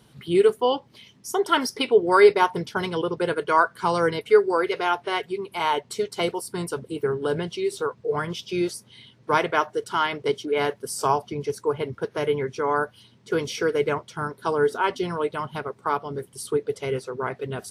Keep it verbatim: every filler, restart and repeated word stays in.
beautiful. Sometimes people worry about them turning a little bit of a dark color, and if you're worried about that, you can add two tablespoons of either lemon juice or orange juice right about the time that you add the salt. You can just go ahead and put that in your jar to ensure they don't turn colors. I generally don't have a problem if the sweet potatoes are ripe enough.